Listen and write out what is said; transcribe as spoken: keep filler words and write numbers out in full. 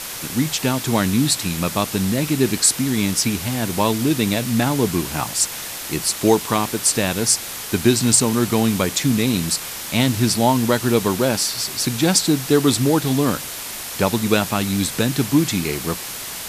reached out to our news team about the negative experience he had while living at Malibu House, its for-profit status, the business owner going by two names, and his long record of arrests suggested there was more to learn. W F I U's Benta Boutier reported.